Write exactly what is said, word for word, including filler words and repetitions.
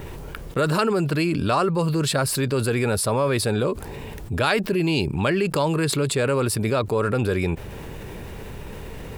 ప్రధానమంత్రి లాల్ బహదూర్ శాస్త్రితో జరిగిన సమావేశంలో గాయత్రిని మళ్లీ కాంగ్రెస్లో చేరవలసిందిగా కోరడం జరిగింది.